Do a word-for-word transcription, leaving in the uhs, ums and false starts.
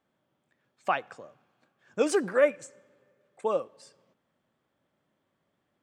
Fight Club. Those are great quotes.